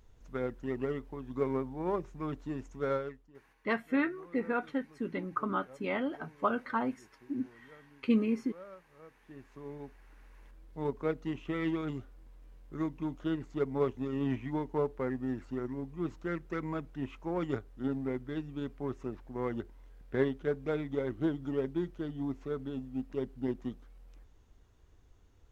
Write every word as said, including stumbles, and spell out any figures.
Der Film gehörte zu den kommerziell erfolgreichsten chinesischen